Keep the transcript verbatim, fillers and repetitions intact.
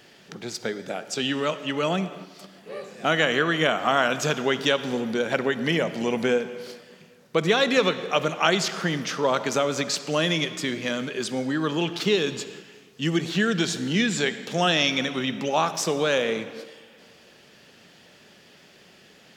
participate with that. So you will, you willing? Okay, here we go. All right, I just had to wake you up a little bit, had to wake me up a little bit. But the idea of, a, of an ice cream truck, as I was explaining it to him, is when we were little kids, you would hear this music playing and it would be blocks away.